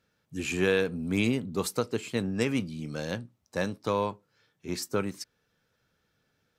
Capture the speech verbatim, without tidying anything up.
že my dostatečne nevidíme tento historický